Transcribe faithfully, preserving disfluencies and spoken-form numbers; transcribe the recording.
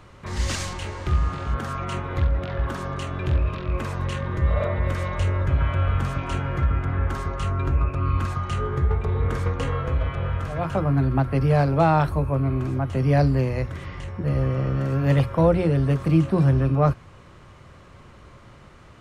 Trabaja con el material bajo, con el material de, de, de, de la escoria y del detritus del lenguaje.